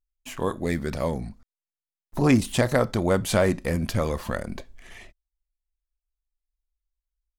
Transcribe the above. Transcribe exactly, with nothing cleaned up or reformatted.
shortwave at home, please check out the website and tell a friend.